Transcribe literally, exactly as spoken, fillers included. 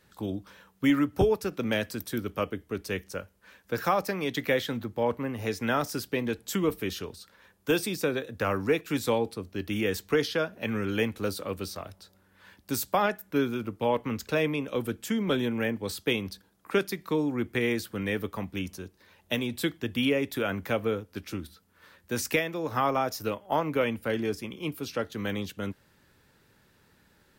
School, we reported the matter to the Public Protector. The Gauteng Education Department has now suspended two officials. This is a direct result of the D A's pressure and relentless oversight. Despite the, the department claiming over two million rand was spent, critical repairs were never completed, and it took the D A to uncover the truth. The scandal highlights the ongoing failures in infrastructure management